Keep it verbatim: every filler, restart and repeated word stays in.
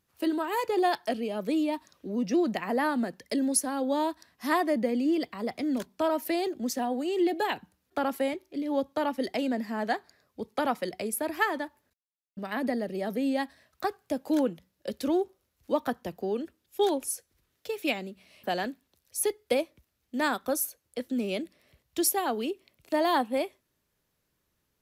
في المعادلة الرياضية وجود علامة المساواة هذا دليل على أنه الطرفين مساويين لبعض، الطرفين اللي هو الطرف الأيمن هذا والطرف الأيسر هذا. المعادلة الرياضية قد تكون true وقد تكون false. كيف يعني؟ مثلا ستة ناقص اثنين تساوي ثلاثة